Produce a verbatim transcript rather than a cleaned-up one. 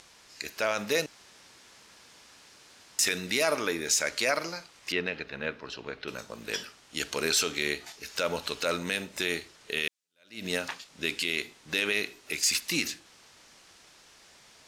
que estaban dentro. Incendiarla y de saquearla tiene que tener, por supuesto, una condena. Y es por eso que estamos totalmente en la línea de que debe existir